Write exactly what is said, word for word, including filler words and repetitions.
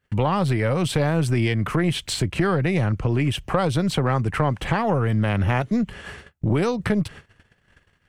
Blasio says the increased security and police presence around the Trump Tower in Manhattan will continue.